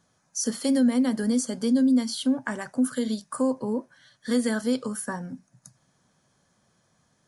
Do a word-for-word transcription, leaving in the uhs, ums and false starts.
Ce phénomène a donné sa dénomination à la confrérie Kō'ō, réservée aux femmes.